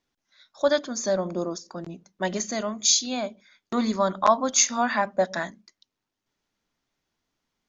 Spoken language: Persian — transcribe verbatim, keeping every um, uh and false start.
خودتون سرم درست کنید. مگه سرم چیه؟ دو لیوان آب و چهار حبه قند.